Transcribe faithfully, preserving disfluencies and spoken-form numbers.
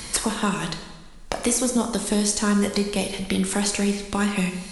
It were hard, but this was not the first time that Lydgate had been frustrated by her.